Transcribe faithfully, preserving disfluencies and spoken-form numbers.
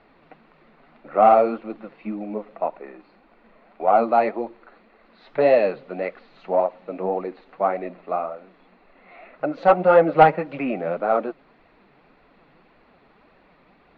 drowsed with the fume of poppies, while thy hook spares the next swath and all its twined flowers, and sometimes like a gleaner thou dost